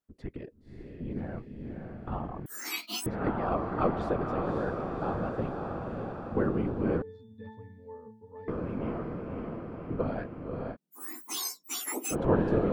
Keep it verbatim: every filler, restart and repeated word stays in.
ticket, you know. Um, yeah, I would just say the same number. Um, I think where we live is definitely more right-leaning, but, but towards the